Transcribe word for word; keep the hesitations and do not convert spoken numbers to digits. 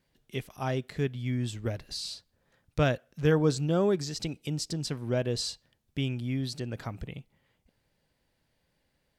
if I could use Redis. But there was no existing instance of Redis being used in the company.